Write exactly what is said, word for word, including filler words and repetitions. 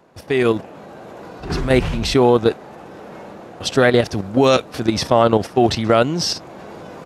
the field, just making sure that Australia have to work for these final forty runs.